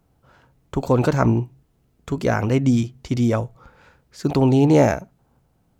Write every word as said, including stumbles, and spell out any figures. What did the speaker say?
ทุกคนก็ทำทุกอย่างได้ดีทีเดียวซึ่งตรงนี้เนี่ย